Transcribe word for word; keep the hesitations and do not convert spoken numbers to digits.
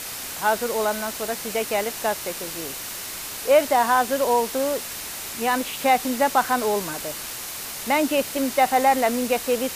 hazır olandan sonra sizə gəlib qaz çəkəcəyik. Ev də hazır oldu, yəni şikayətimizə baxan olmadı. Mən getdim dəfələrlə Mingəçevir